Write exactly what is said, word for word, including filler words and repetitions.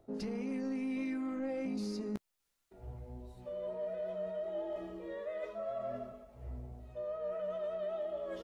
Daily races.